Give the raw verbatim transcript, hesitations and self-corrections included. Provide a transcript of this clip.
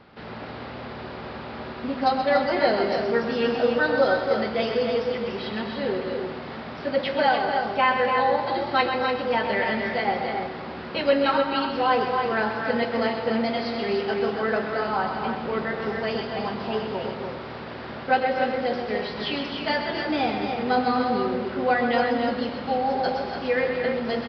because their widows were being overlooked in the daily distribution of food. So the twelve gathered all the disciples together and said, "It would not be right for us to neglect the ministry of the Word of God in order to wait on tables. Brothers and sisters, choose seven men from among you who are known to be full of spirit and wisdom,